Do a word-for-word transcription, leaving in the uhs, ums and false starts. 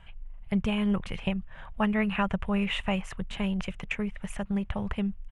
and Dan looked at him, wondering how the boyish face would change if the truth was suddenly told him.